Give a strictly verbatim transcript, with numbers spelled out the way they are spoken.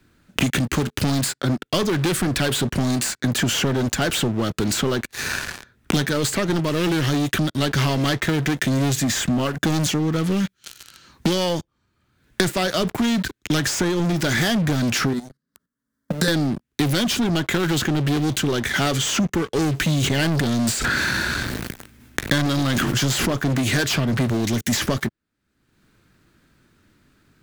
you can put points and other different types of points into certain types of weapons. So like like I was talking about earlier, how you can, like how my character can use these smart guns or whatever. Well, if I upgrade, like say only the handgun tree, then eventually my character is going to be able to like have super O P handguns and then like just fucking be headshotting people with like these fucking